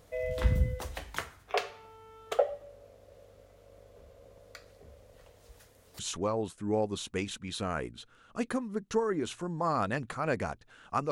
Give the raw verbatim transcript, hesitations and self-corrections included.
Swells through all the space besides. I come victorious from Mon and Kanagat on the